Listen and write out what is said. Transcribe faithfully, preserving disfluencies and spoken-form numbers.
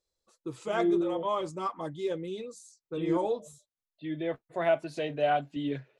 the fact you, that the Ramah is not Magia means that he holds? Do you therefore have to say that the